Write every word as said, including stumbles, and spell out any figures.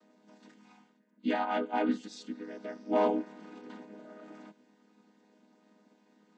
Yeah, I, I was just stupid right there. Whoa.